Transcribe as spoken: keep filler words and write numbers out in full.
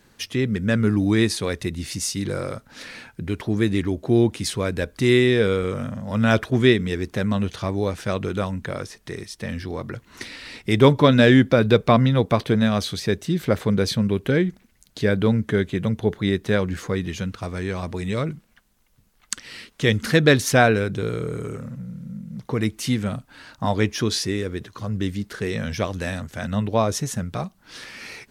Mais même louer, ça aurait été difficile euh, de trouver des locaux qui soient adaptés. Euh, on en a trouvé, mais il y avait tellement de travaux à faire dedans que c'était, c'était injouable. Et donc, on a eu parmi nos partenaires associatifs la Fondation d'Auteuil, qui, a donc, qui est donc propriétaire du foyer des jeunes travailleurs à Brignoles, qui a une très belle salle de collective en rez-de-chaussée avec de grandes baies vitrées, un jardin, enfin un endroit assez sympa.